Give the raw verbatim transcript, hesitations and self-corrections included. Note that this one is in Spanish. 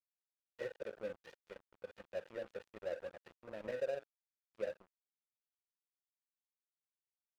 Es frecuente que en su presentación vestidas de mezclilla negra y azul.